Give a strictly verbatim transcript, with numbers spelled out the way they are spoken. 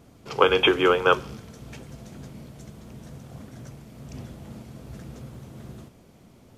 when interviewing them?